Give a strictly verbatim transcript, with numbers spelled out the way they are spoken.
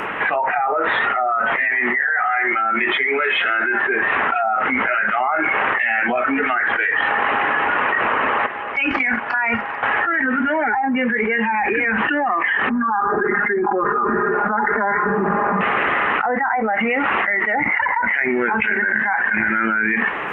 Salt Palace, uh, standing here. I'm uh, Mitch English. Uh, this is uh, uh, Dawn, and welcome to MySpace. Thank you. Hi. Hi, how's it going? I'm doing pretty good. How about you? Sure. I'm not extreme close up. Oh, is that I love you? Or is it? Hang with okay, and then I love you.